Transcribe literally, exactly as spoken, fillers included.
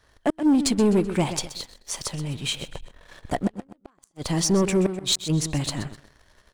"Only to be regretted," said her ladyship, "that my Basset has not arranged things better.